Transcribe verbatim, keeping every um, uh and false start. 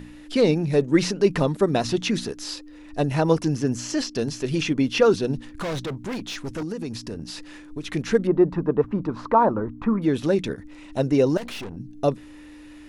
King had recently come from Massachusetts, and Hamilton's insistence that he should be chosen caused a breach with the Livingstons, which contributed to the defeat of Schuyler two years later and the election of